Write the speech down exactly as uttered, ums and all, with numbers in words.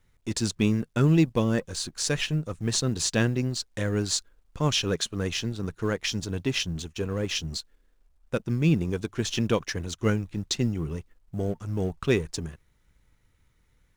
It has been only by a succession of misunderstandings, errors, partial explanations, and the corrections and additions of generations that the meaning of the Christian doctrine has grown continually more and more clear to men.